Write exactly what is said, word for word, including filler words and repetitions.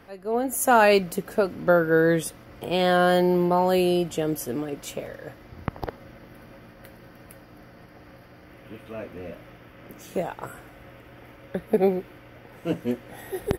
I go inside to cook burgers, and Molly jumps in my chair. Just like that. Yeah.